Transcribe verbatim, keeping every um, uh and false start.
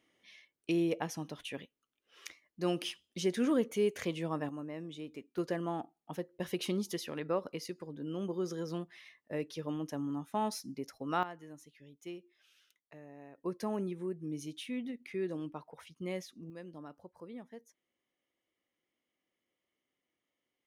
et à s'en torturer. Donc, j'ai toujours été très dure envers moi-même. J'ai été totalement, en fait, perfectionniste sur les bords, et ce pour de nombreuses raisons euh, qui remontent à mon enfance, des traumas, des insécurités, euh, autant au niveau de mes études que dans mon parcours fitness ou même dans ma propre vie, en fait.